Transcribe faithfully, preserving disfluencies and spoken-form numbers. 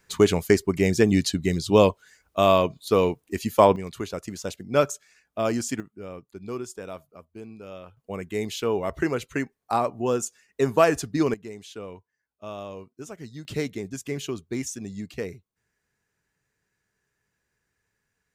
Twitch, on Facebook Games, and YouTube Games as well. Uh, so if you follow me on twitch.tv slash McNux, uh, you'll see the, uh, the notice that I've, I've been uh, on a game show. I pretty much pre I was invited to be on a game show. Uh, it's like a U K game. This game show is based in the U K.